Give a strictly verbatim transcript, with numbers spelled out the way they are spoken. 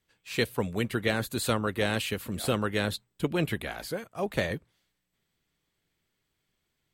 shift from winter gas to summer gas, shift from yeah. summer gas to winter gas. Okay.